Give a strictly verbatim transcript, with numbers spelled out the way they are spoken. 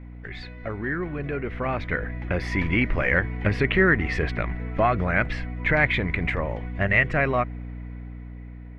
a rear window defroster, a C D player, a security system, fog lamps, traction control, an anti-lock